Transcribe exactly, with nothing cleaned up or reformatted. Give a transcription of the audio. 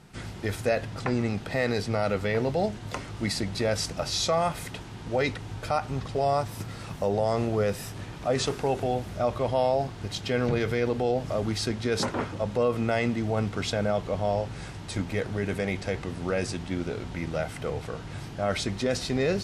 If that cleaning pen is not available, we suggest a soft white cotton cloth along with isopropyl alcohol that's generally available. Uh, we suggest above ninety-one percent alcohol to get rid of any type of residue that would be left over. Our suggestion is